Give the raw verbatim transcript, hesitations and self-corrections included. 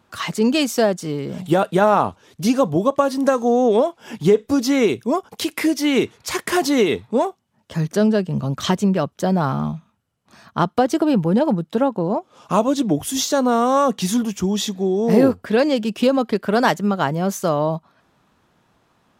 가진 게 있어야지. 야, 야, 네가 뭐가 빠진다고? 어? 예쁘지? 어? 키 크지? 착하지? 어? 결정적인 건 가진 게 없잖아. 아빠 직업이 뭐냐고 묻더라고. 아버지 목수시잖아. 기술도 좋으시고. 에휴, 그런 얘기 귀에 먹힐 그런 아줌마가 아니었어.